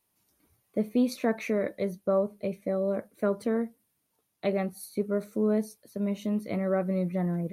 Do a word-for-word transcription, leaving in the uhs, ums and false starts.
The fee structure is both a filter against superfluous submissions and a revenue generator.